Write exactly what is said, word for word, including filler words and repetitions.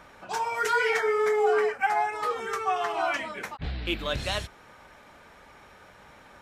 Are you out of your mind? He'd like that.